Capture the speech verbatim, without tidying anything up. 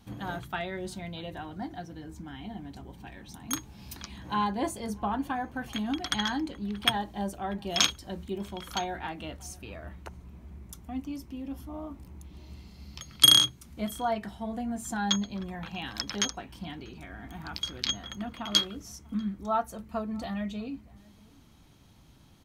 Uh, fire is your native element, as it is mine. I'm a double fire sign. Uh, this is Bonfire Perfume, and you get as our gift a beautiful fire agate sphere. Aren't these beautiful? It's like holding the sun in your hand. They look like candy here, I have to admit. No calories. Mm, lots of potent energy.